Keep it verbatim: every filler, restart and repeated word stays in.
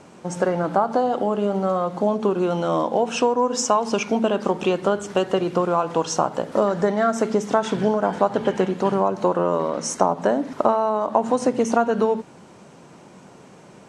În străinătate, ori în conturi în offshore-uri sau să-și cumpere proprietăți pe teritoriul altor state. D N A sechestra și bunuri aflate pe teritoriul altor state au fost sechestrate două